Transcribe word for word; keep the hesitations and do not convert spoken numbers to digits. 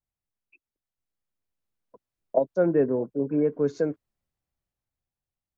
Option दे दो क्योंकि ये क्वेश्चन।